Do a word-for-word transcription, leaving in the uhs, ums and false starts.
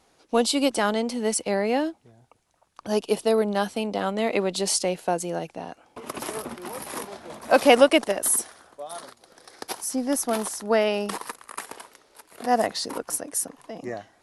Once you get down into this area, yeah. like if there were nothing down there, it would just stay fuzzy like that. Okay, look at this. See, this one's way... That actually looks like something. Yeah.